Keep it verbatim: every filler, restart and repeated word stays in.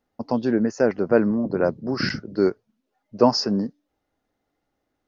Entendu le message de Valmont de la bouche de Danceny.